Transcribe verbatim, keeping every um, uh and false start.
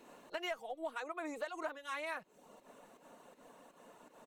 แล้วเนี่ยของกูหายกูต้องไปพรีเซนต์แล้วกูทำยังไงอะ